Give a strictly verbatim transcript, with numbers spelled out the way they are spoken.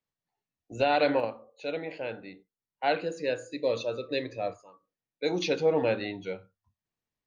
زهرمار، چرا میخندی؟ هر کسی هستی باش، ازت نمیترسم. بگو چطور اومدی اینجا؟